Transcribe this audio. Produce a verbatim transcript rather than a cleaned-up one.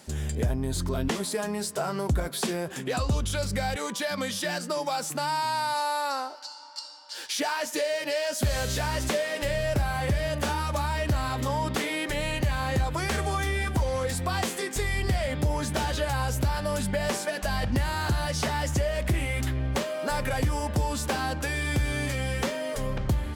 Я не склонюсь, я не стану как все. Я лучше сгорю, чем исчезну во снах. Счастье не свет, счастье не рай, это война внутри меня. Я вырву его из пасти теней, пусть даже останусь без света дня. Счастье крик на краю пустоты.